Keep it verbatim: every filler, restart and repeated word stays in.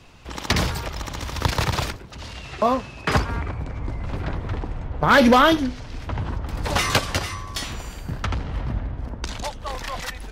Ó. Behind you, behind you.